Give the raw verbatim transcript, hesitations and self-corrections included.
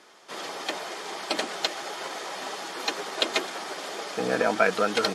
应该两百端就很